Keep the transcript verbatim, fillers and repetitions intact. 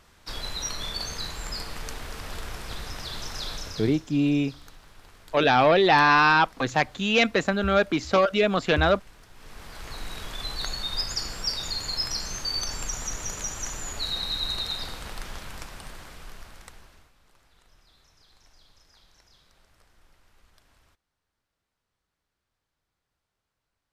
Turiki. Hola, hola. Pues aquí empezando un nuevo episodio, emocionado.